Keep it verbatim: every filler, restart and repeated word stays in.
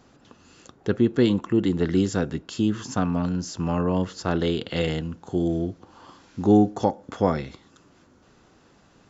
the people included in the list are the Keith Simmons, Maarof Salleh and Goh Koh Pui